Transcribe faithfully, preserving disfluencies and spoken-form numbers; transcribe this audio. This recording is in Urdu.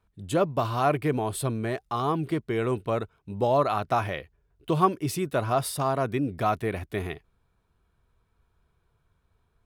جب بہار کے موسم میں آم کے پیڑوں پر بور آتا ہے تو ہم اسی طرح سارا دن گاتے رہتے ہیں۔